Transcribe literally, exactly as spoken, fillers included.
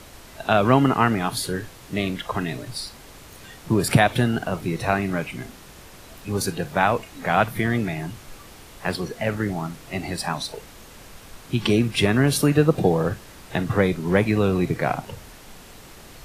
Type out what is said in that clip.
a Roman army officer named Cornelius, who was captain of the Italian regiment. He was a devout, God-fearing man, as was everyone in his household. He gave generously to the poor and prayed regularly to God.